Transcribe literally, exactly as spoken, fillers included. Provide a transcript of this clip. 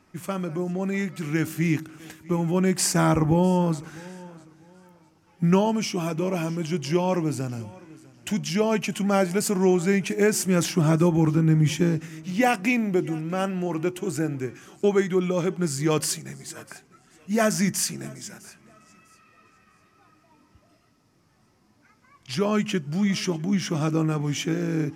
میفهمه به عنوان یک رفیق، به عنوان یک سرباز نام شهدا رو همه جا جار بزنم. تو جایی که تو مجلس روضه‌ای که اسمی از شهدا برده نمیشه یقین بدون من مرده تو زنده. عبیدالله ابن زیاد سینه میزده، یزید سینه میزده. جایی که بوی شه بوی شهدا نباشه